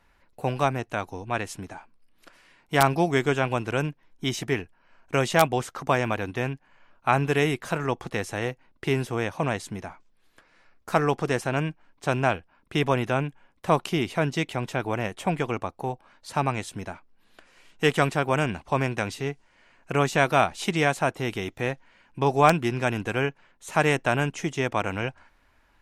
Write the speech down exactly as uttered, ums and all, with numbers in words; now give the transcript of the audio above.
공감했다고 말했습니다. 양국 외교장관들은 이십일 러시아 모스크바에 마련된 안드레이 카를로프 대사의 빈소에 헌화했습니다. 카를로프 대사는 전날 비번이던 터키 현지 경찰관의 총격을 받고 사망했습니다. 이 경찰관은 범행 당시 러시아가 시리아 사태에 개입해 무고한 민간인들을 살해했다는 취지의 발언을